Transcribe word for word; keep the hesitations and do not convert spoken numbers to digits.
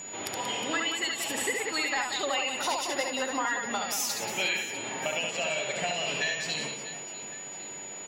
What is it specifically about Chilean culture that you admire the most? The food, but also the colour of the dancing.